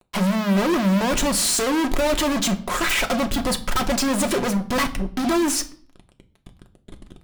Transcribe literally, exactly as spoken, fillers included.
Have you no immortal soul, Porter, that you crush other people's property as if it was black beetles?